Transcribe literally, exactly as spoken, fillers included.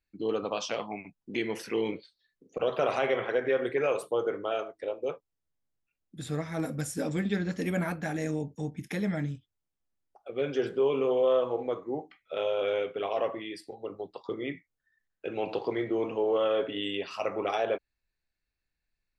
دول انا بعشقهم. جيم اوف ثرونز. اتفرجت على حاجه من الحاجات دي قبل كده، او سبايدر مان الكلام ده؟ بصراحة لا، بس افنجر ده تقريبا عدى عليا. هو هو بيتكلم عن ايه؟ افنجرز دول هو هم جروب، آه بالعربي اسمهم المنتقمين. المنتقمين دول هو بيحاربوا العالم